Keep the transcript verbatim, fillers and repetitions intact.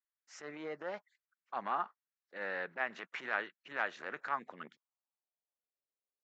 seviyede ama e, bence plaj, plajları Cancun'un